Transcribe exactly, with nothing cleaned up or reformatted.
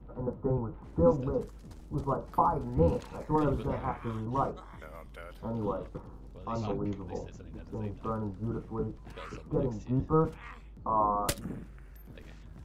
and the thing was still lit. It was like five minutes. I thought I was gonna have to relight. No, I'm dead. Anyway, well, unbelievable. This thing's burning beautifully. It's getting deeper. Uh,